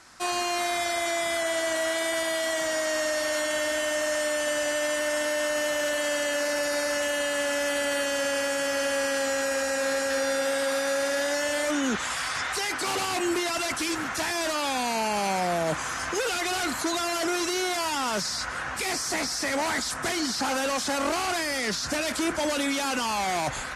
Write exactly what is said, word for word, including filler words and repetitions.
Que se cebó a expensa de los errores del equipo boliviano.